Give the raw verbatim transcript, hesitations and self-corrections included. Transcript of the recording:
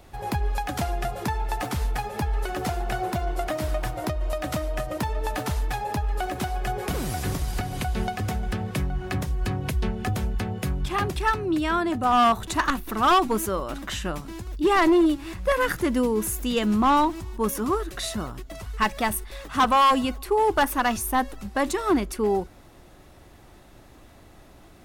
کم کم میان باغچه افرا بزرگ شد، یعنی درخت دوستی ما بزرگ شد. هر کس هوای تو به سرش زد به جان تو.